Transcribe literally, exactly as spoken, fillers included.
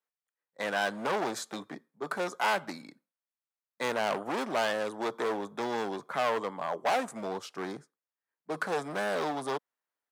And I know it's stupid because I did. And I realized what they was doing was causing my wife more stress because now it was a